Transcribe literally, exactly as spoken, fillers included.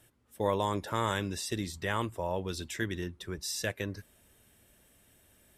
For a long time, the city's downfall was attributed to its second